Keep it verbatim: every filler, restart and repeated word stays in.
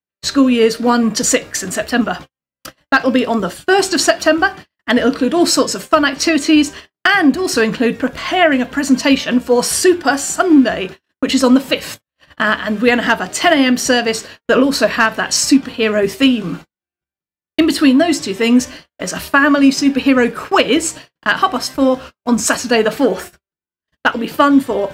school years one to six in September. That will be on the first of September, and it'll include all sorts of fun activities and also include preparing a presentation for Super Sunday, which is on the fifth. Uh, and we're going to have a ten a m service that will also have that superhero theme. In between those two things, there's a family superhero quiz at half past four on Saturday the fourth. That'll be fun for